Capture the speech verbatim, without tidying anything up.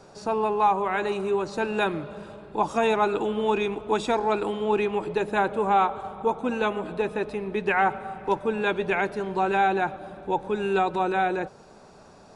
صلى الله عليه وسلم: وخير الأمور وشر الأمور محدثاتها، وكل محدثة بدعة، وكل بدعة ضلالة، وكل ضلالة